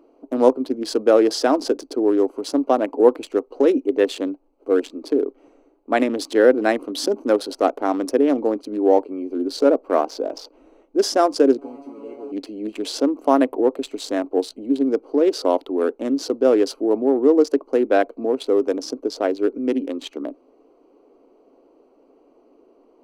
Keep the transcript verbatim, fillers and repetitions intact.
and welcome to the Sibelius Soundset tutorial for Symphonic Orchestra Play Edition version two. My name is Jared and I'm from Synthnosis dot com, and today I'm going to be walking you through the setup process. This soundset is going to enable you to use your symphonic orchestra samples using the Play software in Sibelius for a more realistic playback, more so than a synthesizer MIDI instrument.